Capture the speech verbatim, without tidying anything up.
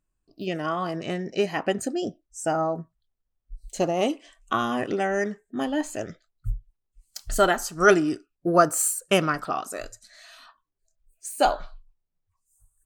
you know, and, and it happened to me. So today I learned my lesson. So that's really what's in my closet. So